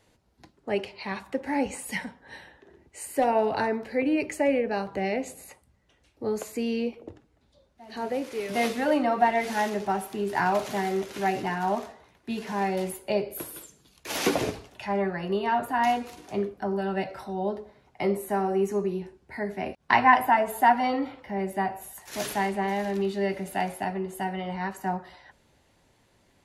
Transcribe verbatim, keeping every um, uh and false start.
like half the price. So I'm pretty excited about this. We'll see how they do. There's really no better time to bust these out than right now because it's kind of rainy outside and a little bit cold, and so these will be perfect. I got size seven because that's what size I am. I'm usually like a size seven to seven and a half, so